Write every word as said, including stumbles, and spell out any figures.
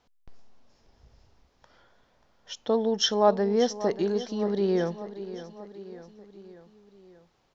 что лучше лада веста или к еврею